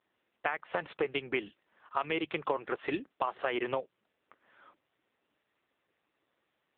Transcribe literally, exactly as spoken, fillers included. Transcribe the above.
Tax and spending bill American കോൺഗ്രസിൽ പാസ്സായിരുന്നു.